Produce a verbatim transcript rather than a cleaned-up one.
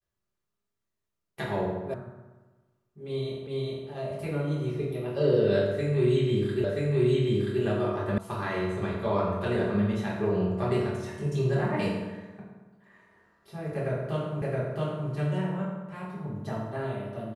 แบบมีมีเอ่อเทคโนโลยีดีขึ้นไงป่ะเออเทคโนโลยีดีขึ้นเทคโนโลยีดีขึ้นแล้วแบบอาจจะไฟล์สมัยก่อนก็เลยแบบทำให้ไม่ชัดลงตอนเด็กอาจจะชัดจริงๆก็ได้ใช่แต่แบบตอนแต่แบบตอนผมจำได้ว่าภาพที่ผมจำได้อะตอน